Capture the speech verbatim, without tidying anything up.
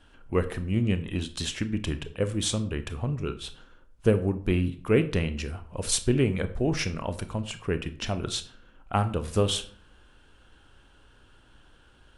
where communion is distributed every Sunday to hundreds, there would be great danger of spilling a portion of the consecrated chalice and of thus